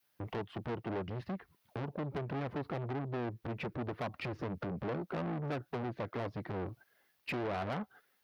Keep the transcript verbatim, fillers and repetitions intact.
tot suportul logistic. Oricum, pentru ei a fost cam greu de priceput de fapt ce se întâmplă, cam exact povestea clasică ce e aia.